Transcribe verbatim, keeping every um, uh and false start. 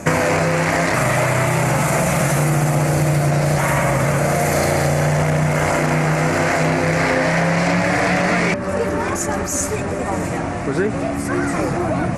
Was he?